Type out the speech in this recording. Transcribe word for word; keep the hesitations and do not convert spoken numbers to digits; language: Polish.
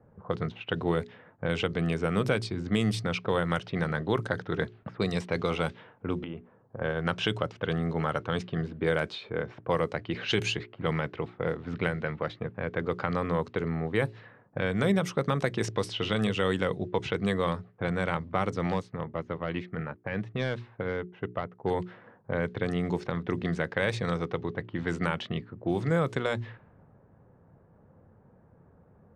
wchodząc w szczegóły, żeby nie zanudzać, zmienić na szkołę Marcina Nagórka, który słynie z tego, że lubi na przykład w treningu maratońskim zbierać sporo takich szybszych kilometrów względem właśnie tego kanonu, o którym mówię. No i na przykład mam takie spostrzeżenie, że o ile u poprzedniego trenera bardzo mocno bazowaliśmy na tętnie w przypadku treningów tam w drugim zakresie, no to to był taki wyznacznik główny, o tyle